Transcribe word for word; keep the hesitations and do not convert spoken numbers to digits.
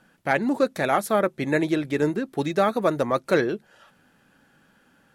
பன்முக கலாசார பின்னணியில் இருந்து புதிதாக வந்த மக்கள்